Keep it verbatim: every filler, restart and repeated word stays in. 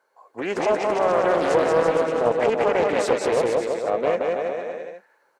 리드하는 페이퍼를 주셨어요. 그 다음에